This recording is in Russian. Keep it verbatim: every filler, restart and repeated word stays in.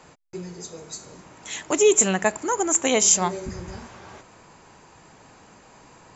удивительно как много настоящего